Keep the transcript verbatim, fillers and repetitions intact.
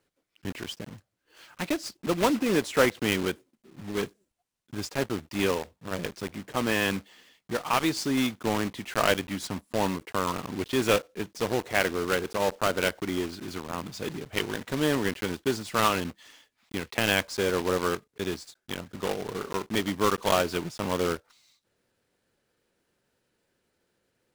Interesting. I guess the one thing that strikes me with with this type of deal, right? It's like you come in, you're obviously going to try to do some form of turnaround, which is a it's a whole category, right? It's all private equity is, is around this idea of, hey, we're going to come in, we're going to turn this business around and, you know, ten X it or whatever it is, you know, the goal, or, or maybe verticalize it with some other